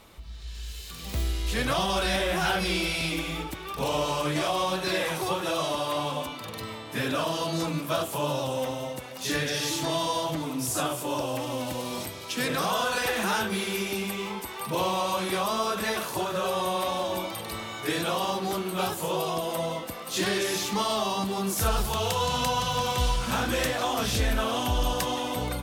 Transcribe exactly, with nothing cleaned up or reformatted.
کنار همین با یاد خدا، دلامون وفا چشمامون صفا. کنار همین با یاد خدا، دلامون وفا چشمامون صفا. همه آشنا